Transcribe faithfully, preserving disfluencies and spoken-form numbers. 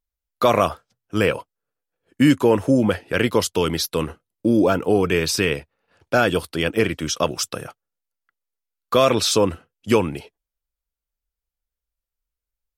Kara, Leo. Y K:n huume- ja rikostoimiston U N O D C pääjohtajan erityisavustaja. Carlsson, Jonni.